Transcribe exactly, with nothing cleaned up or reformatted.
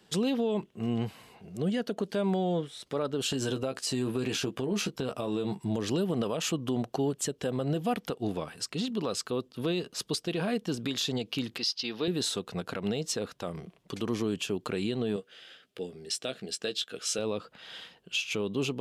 Можливо, ну я таку тему, порадившись з редакцією, вирішив порушити, але, можливо, на вашу думку, ця тема не варта уваги. Скажіть, будь ласка, от ви спостерігаєте збільшення кількості вивісок на крамницях, там, подорожуючи Україною, по містах, містечках, селах, що дуже